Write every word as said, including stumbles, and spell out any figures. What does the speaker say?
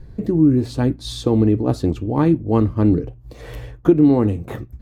Why do we recite so many blessings? Why one hundred? Good morning.